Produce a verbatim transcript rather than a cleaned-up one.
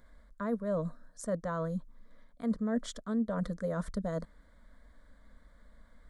"I will," said Dolly, and marched undauntedly off to bed.